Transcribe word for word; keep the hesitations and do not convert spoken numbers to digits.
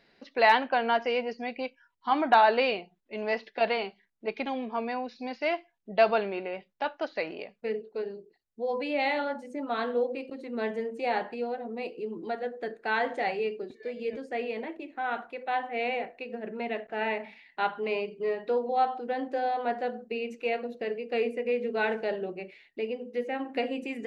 कुछ प्लान करना चाहिए जिसमें कि हम डालें, इन्वेस्ट करें, लेकिन हम हमें उसमें से डबल मिले, तब तो सही है। बिल्कुल, वो भी है। और जैसे मान लो कि कुछ इमरजेंसी आती है और हमें इम- मतलब तत्काल चाहिए कुछ, तो ये तो सही है ना कि हाँ आपके पास है, आपके घर में रखा है आपने, अ, तो वो आप तुरंत अ, मतलब बेच के या कुछ करके कहीं से कहीं जुगाड़ कर लोगे। लेकिन जैसे हम कहीं चीज